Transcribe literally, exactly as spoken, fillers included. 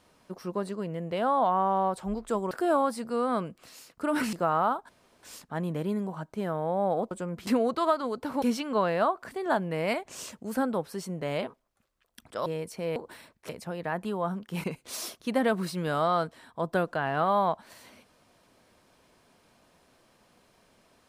굵어지고 있는데요. 아, 전국적으로 크요 지금. 그러면 비가 많이 내리는 것 같아요. 좀 오도 가도 못하고 계신 거예요? 큰일 났네. 우산도 없으신데. 예, 제, 저희 라디오와 함께 기다려보시면 어떨까요?